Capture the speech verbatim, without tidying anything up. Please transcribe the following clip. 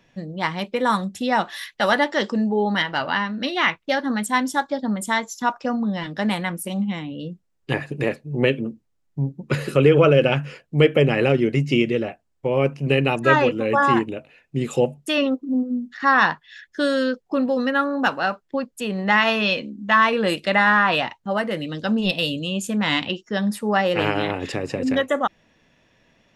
อืมอยากให้ไปลองเที่ยวแต่ว่าถ้าเกิดคุณบูมาแบบว่าไม่อยากเที่ยวธรรมชาติไม่ชอบเที่ยวธรรมชาติชอบเที่ยวเมืองก็แนะนำเซี่ยงไฮ้อ่ะเนี่ยไม่เขาเรียกว่าอะไรนะไม่ไปไหนแล้วอยู่ที่จีนนี่แหละเพราะว่าแนะนำได้ใช่หมดเลยเพราะว่า จีนแหละมีครบจริงคุณค่ะคือคุณบูมไม่ต้องแบบว่าพูดจีนได้ได้เลยก็ได้อะเพราะว่าเดี๋ยวนี้มันก็มีไอ้นี่ใช่ไหมไอ้เครื่องช่วยอะไรอ่าเงี้ยใช่ใช่คุณใช่ก็จะบอก